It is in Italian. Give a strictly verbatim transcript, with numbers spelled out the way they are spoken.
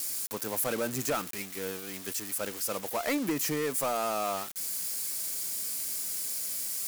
poteva fare bungee jumping invece di fare questa roba qua, e invece fa